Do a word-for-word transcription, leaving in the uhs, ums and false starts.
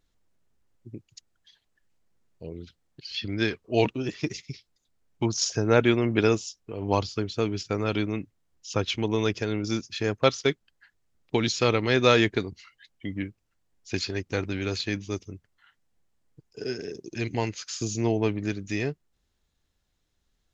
Abi, şimdi or bu senaryonun biraz varsayımsal bir senaryonun saçmalığına kendimizi şey yaparsak polisi aramaya daha yakınım. Çünkü seçeneklerde biraz şeydi zaten. Ee, en mantıksız ne olabilir diye.